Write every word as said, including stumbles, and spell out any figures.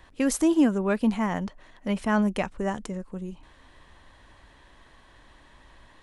He was thinking of the work in hand, and he found the gap without difficulty.